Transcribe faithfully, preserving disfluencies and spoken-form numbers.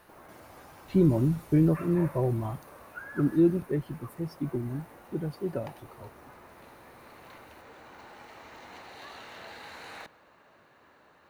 Timon will noch in den Baumarkt, um irgendwelche Befestigungen für das Regal zu kaufen.